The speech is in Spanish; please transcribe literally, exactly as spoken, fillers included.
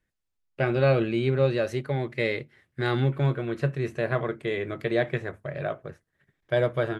pegándole a los libros y así como que me da mu- como que mucha tristeza porque no quería que se fuera, pues. Pero pues